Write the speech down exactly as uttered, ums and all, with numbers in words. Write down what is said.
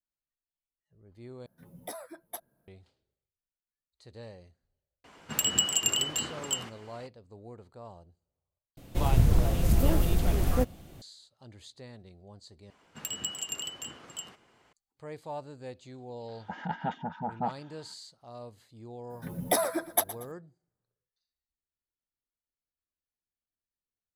and reviewing today. Do so in the light of the Word of God. Understanding once again. Pray, Father, that you will remind us of your Word.